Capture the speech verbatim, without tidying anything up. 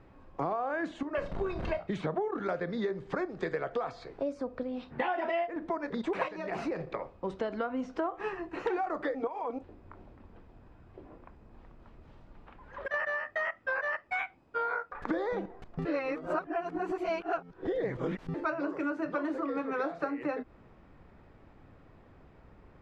Ah, es un escuincle y se burla de mí enfrente de la clase. Eso cree. ¡Cállate! Él pone pichugas en mi asiento. ¿Usted lo ha visto? ¡Claro que no! ¡Ve! Para los que no sepan, es un meme bastante...